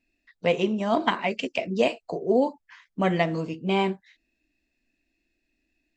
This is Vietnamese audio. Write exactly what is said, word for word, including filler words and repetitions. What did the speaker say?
Vậy em nhớ mãi cái cảm giác của mình là người Việt Nam.